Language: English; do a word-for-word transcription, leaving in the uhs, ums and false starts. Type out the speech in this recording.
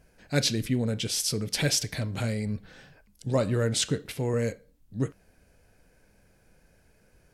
Actually, if you want to just sort of test a campaign, write your own script for it,